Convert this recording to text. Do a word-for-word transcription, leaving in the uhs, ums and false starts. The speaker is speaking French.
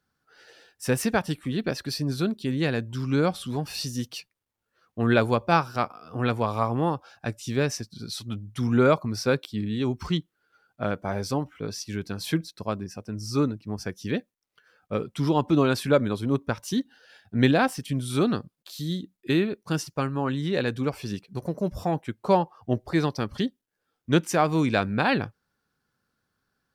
C'est assez particulier parce que c'est une zone qui est liée à la douleur, souvent physique. On la voit pas ra- on la voit rarement activée à cette sorte de douleur comme ça qui est liée au prix. Euh, par exemple, si je t'insulte, tu auras des certaines zones qui vont s'activer. Euh, toujours un peu dans l'insula, mais dans une autre partie. Mais là, c'est une zone qui est principalement liée à la douleur physique. Donc on comprend que quand on présente un prix, notre cerveau il a mal,